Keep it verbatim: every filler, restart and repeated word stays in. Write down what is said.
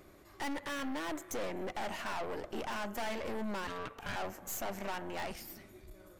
Yn anad dim yr hawl i adael i'w man prawf sofraniaeth.